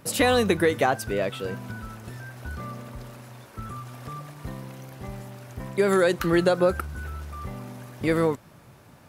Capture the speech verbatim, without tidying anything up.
It's channeling The Great Gatsby, actually. You ever read, read that book? You ever